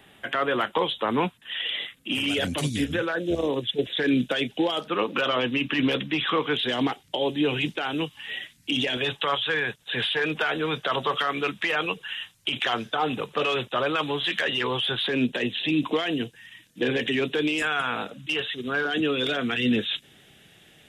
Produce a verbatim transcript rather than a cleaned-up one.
acá de la costa, ¿no? Y a partir del año sesenta y cuatro grabé mi primer disco que se llama Odio Gitano, y ya de esto hace sesenta años de estar tocando el piano y cantando, pero de estar en la música llevo sesenta y cinco años, desde que yo tenía diecinueve años de edad, imagínense.